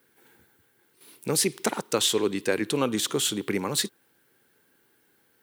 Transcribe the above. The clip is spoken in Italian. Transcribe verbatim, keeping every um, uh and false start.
Non si tratta solo di te, ritorno al discorso di prima, non si